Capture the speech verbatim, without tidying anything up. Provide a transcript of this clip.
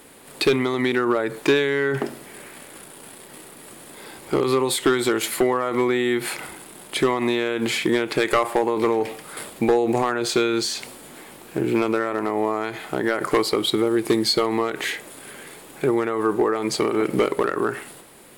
ten millimeter right there. Those little screws, there's four I believe, two on the edge. You're going to take off all the little bulb harnesses. There's another, I don't know why. I got close-ups of everything so much. I went overboard on some of it, but whatever.